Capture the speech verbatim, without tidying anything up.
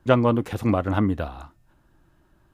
장관도 계속 말을 합니다.